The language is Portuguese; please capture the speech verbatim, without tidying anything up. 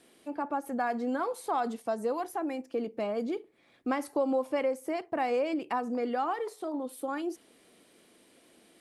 tem capacidade não só de fazer o orçamento que ele pede, mas como oferecer para ele as melhores soluções